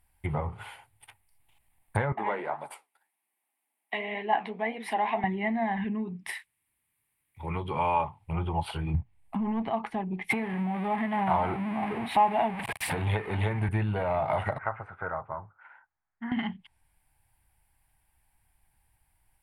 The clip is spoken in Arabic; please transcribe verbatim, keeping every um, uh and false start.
يبقى أوي. هي دبي عامة. آه لا، دبي بصراحة مليانة هنود. هنود، اه هنود مصريين. هنود أكتر بكتير، الموضوع هنا اه صعب أوي. اله- الهند دي اللي أخ- اخاف اسافرها، فاهم.